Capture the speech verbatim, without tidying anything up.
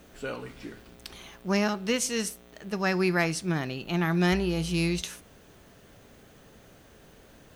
sell each year? Well, this is the way we raise money, and our money is used